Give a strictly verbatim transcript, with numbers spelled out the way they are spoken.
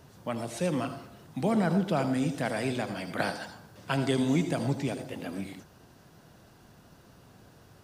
wanasema mbona Ruto ameita Raila my brother, angemuita mtu ya kitendawili.